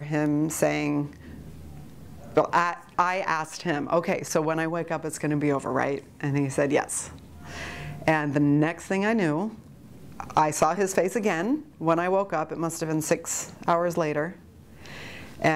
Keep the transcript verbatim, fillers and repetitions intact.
him saying, well, I, I asked him, okay, so when I wake up it's going to be over, right? And he said yes. And the next thing I knew, I saw his face again when I woke up. It must have been six hours later.